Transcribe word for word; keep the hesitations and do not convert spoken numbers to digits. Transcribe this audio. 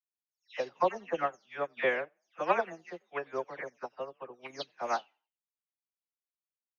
El joven tenor John Baird probablemente fue luego reemplazado por William Savage.